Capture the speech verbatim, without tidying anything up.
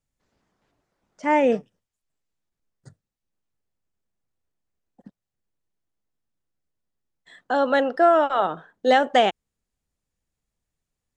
ใช่เออมันก็แล้วแต่